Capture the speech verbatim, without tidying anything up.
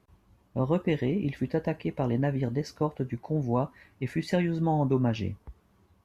Repéré, il fut attaqué par les navires d'escorte du convoi et fut sérieusement endommagé.